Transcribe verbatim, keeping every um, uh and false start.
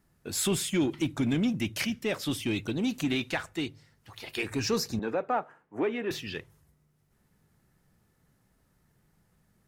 socio-économiques, des critères socio-économiques, il est écarté. Donc il y a quelque chose qui ne va pas. Voyez le sujet.